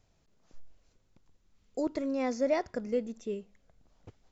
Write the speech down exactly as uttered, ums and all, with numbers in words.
утренняя зарядка для детей